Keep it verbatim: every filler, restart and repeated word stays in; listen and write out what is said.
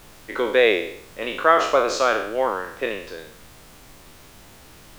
Dick obeyed, and he crouched by the side of Warner and Pennington.